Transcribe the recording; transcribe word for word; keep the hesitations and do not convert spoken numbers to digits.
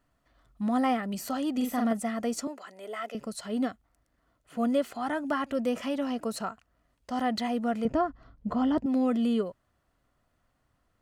मलाई हामी सही दिशामा जाँदैछौँ भन्ने लागेको छैन। फोनले फरक बाटो देखाइरहेको छ तर ड्राइभरले त गलत मोड लियो।